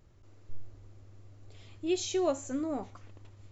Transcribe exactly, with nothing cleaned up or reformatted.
еще сынок